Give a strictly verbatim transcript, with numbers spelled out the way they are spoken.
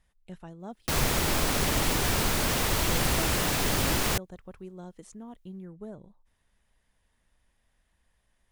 If I love you, feel that what we love is not in your will.